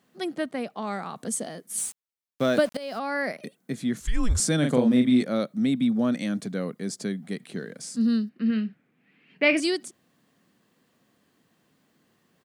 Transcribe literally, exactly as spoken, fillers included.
think that they are opposites. But, but they are. If you're feeling cynical, maybe uh, maybe one antidote is to get curious. Mm-hmm, mm-hmm. Because you would.